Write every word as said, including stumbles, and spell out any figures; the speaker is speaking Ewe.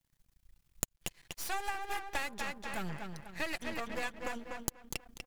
Sɔla ƒe ta dzo kãŋ hele ŋgɔgbea kpɔm.